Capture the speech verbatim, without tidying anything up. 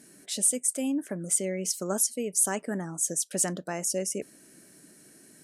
Lecture sixteen from the series Philosophy of Psychoanalysis, presented by Associate